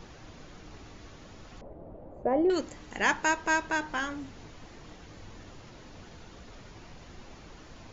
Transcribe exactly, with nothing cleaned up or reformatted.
Салют! Ра-па-па-па-пам!